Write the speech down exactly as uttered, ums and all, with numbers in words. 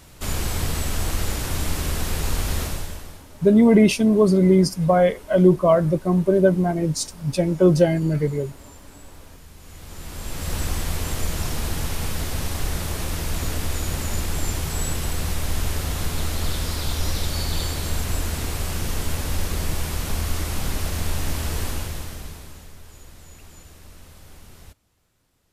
The new edition was released by Alucard, the company that managed Gentle Giant material.